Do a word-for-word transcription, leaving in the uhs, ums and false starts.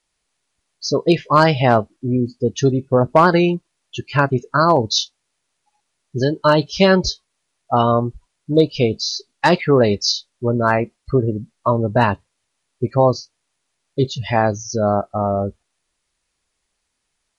So if I have used the two D profiling to cut it out, then I can't um, make it accurate when I put it on the back, because it has uh, uh,